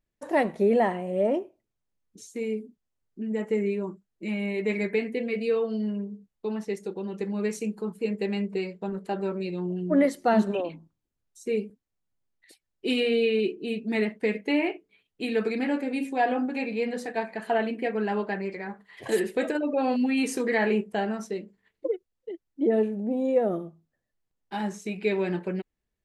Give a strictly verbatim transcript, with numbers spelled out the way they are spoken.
Tranquila, ¿eh? Sí, ya te digo. Eh, de repente me dio un, ¿cómo es esto? Cuando te mueves inconscientemente cuando estás dormido. Un Un, espasmo. un- sí. Y, y me desperté y lo primero que vi fue al hombre riéndose a carcajada limpia con la boca negra. Eh, Fue todo como muy surrealista, no sé. Dios mío. Así que bueno, pues no.